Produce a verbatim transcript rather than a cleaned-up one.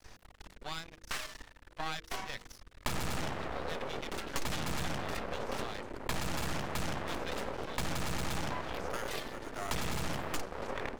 one five six. Enemy infantry on the hillside.